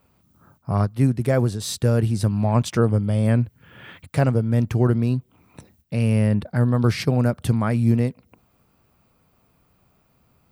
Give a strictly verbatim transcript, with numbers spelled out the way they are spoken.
Uh, dude, the guy was a stud. He's a monster of a man, kind of a mentor to me. And I remember showing up to my unit